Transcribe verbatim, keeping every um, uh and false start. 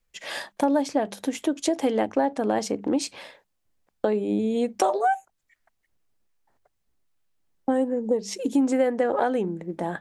Talaşlar tutuştukça tellaklar talaş etmiş. Ay talaş. Aynen. İkinciden de alayım bir daha.